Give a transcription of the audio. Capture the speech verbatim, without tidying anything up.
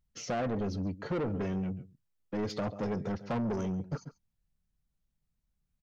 excited as we could have been based off the, their fumbling.